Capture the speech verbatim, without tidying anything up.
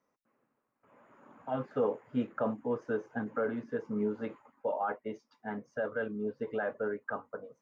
Also, he composes and produces music for artists and several music library companies.